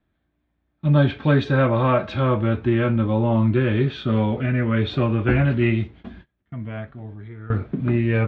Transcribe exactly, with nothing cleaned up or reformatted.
a nice place to have a hot tub at the end of a long day. So anyway, so the vanity, come back over here, the uh,